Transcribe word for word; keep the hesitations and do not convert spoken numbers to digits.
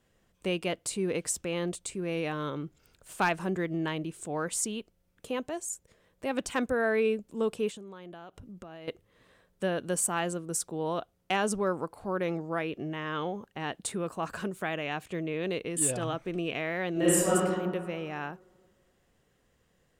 they get to expand to a um, five hundred ninety-four seat campus. They have a temporary location lined up, but the the size of the school, as we're recording right now at two o'clock on Friday afternoon, it is yeah. still up in the air. And this was kind of a uh,